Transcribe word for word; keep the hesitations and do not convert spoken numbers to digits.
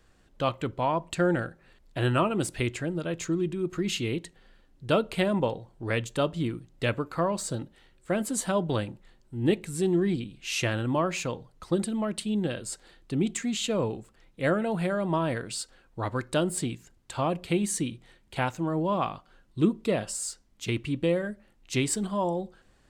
Doctor Bob Turner, an anonymous patron that I truly do appreciate, Doug Campbell, Reg W., Deborah Carlson, Francis Helbling, Nick Zinri, Shannon Marshall, Clinton Martinez, Dimitri Chauve, Aaron O'Hara Myers, Robert Dunseith, Todd Casey, Catherine Roy, Luke Guess, J P Bear, Jason Hall,